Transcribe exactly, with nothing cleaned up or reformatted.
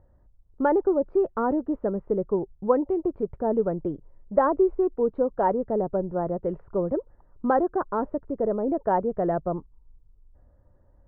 మనకు వచ్చే ఆరోగ్య సమస్యలకు వంటింటి చిట్కాలు వంటి దాదీ సే పూఛో కార్యకలాపం ద్వారా తెలుసుకోవడం మరొక ఆసక్తికరమైన కార్యకలాపం.